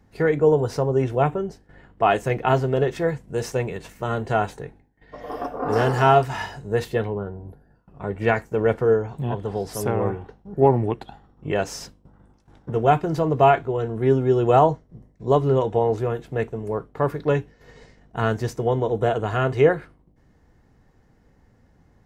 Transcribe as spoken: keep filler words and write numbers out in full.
carry Golem with some of these weapons, but I think as a miniature, this thing is fantastic. We then have this gentleman, our Jack the Ripper yeah, of the Volsung so world. Wormwood. Yes. The weapons on the back go in really, really well. Lovely little ball joints make them work perfectly. And just the one little bit of the hand here.